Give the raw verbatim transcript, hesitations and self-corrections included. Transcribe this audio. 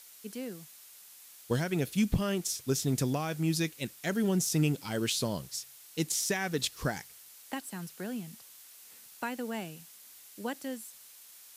We do. We're having a few pints, listening to live music, and everyone's singing Irish songs. It's savage crack. That sounds brilliant. By the way, what does